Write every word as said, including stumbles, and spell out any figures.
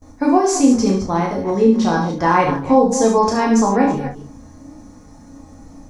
Her voice seemed to imply that William John had died of cold several times already.